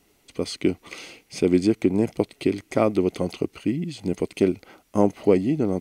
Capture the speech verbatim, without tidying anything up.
Parce que ça veut dire que n'importe quel cadre de votre entreprise, n'importe quel employé de l'entreprise,